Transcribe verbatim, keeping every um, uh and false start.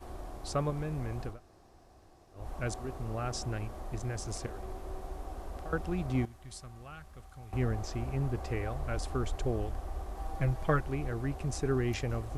Some amendment of as written last night is necessary, partly due to some lack of coherency in the tale as first told, and partly a reconsideration of the